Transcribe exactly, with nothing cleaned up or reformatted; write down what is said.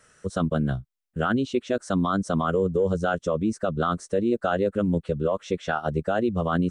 संपन्न रानी शिक्षक सम्मान समारोह दो हज़ार चौबीस का ब्लॉक स्तरीय कार्यक्रम मुख्य ब्लॉक शिक्षा अधिकारी भवानी